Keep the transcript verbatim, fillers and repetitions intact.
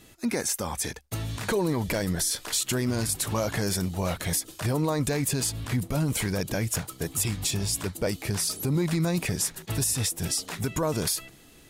and get started. Calling all gamers, streamers, twerkers and workers, the online daters who burn through their data, the teachers, the bakers, the movie makers, the sisters, the brothers,